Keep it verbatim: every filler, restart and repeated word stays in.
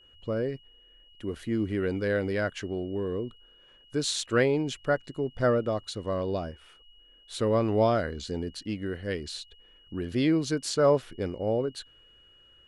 play, to a few here and there in the actual world, this strange practical paradox of our life, so unwise in its eager haste, reveals itself in all its